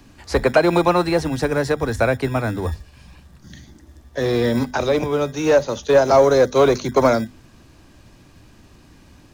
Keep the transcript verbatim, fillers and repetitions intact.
Secretario, muy buenos días y muchas gracias por estar aquí en Marandúa. Eh, Arley, muy buenos días a usted, a Laura y a todo el equipo de Marandúa.